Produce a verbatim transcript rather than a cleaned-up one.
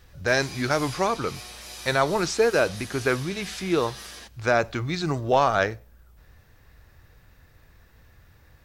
then you have a problem. And I want to say that because I really feel that the reason why